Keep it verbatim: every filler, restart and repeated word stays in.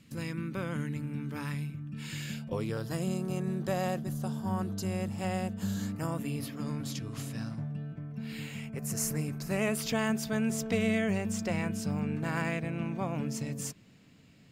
flame burning bright, or you're laying in bed with a haunted head and all these rooms to fill. It's a sleepless trance when spirits dance all night and won't sit still.